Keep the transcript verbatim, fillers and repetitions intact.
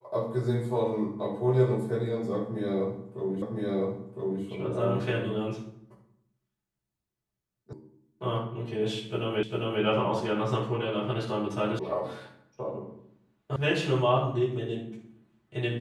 Abgesehen von Apollyon und Ferdinand sagt mir, glaube ich, mir, glaube ich, schon. Ich würde sagen Ferdinand. Ah, okay, ich bin irgendwie, ich bin irgendwie davon ausgegangen, dass Napoleon einfach nicht daran beteiligt ist. Ja, schade. Welche Nomaden leben in den, in den